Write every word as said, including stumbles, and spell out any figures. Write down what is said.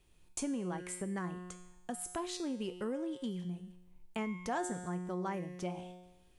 Timmy likes the night, especially the early evening, and doesn't like the light of day.